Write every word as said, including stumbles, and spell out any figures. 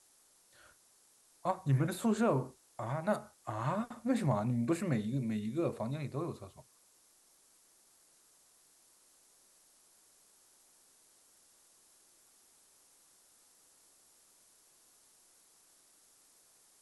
啊，你们的宿舍啊，那啊，为什么啊你们不是每一个每一个房间里都有厕所吗？